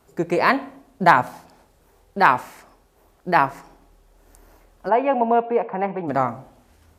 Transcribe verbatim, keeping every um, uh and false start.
kekean đạp đạp đạp lấy dân mà mơ bịa khả năng bình mà đòn